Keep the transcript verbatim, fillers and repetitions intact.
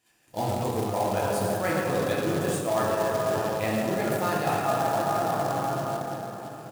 on the book of Romans. So pray for a bit. We'll just start it, and we're going to find out how